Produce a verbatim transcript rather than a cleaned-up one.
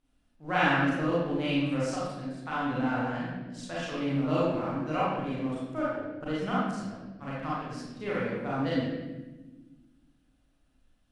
Ram is the local name for a substance found in that land, especially in the low ground, that ought to be the most fertile, but is not so, on account of the sapteria found in it.